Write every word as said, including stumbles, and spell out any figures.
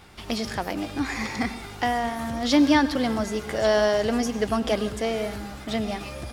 Et je travaille maintenant. euh, j'aime bien toutes les musiques, euh, les musiques de bonne qualité, j'aime bien.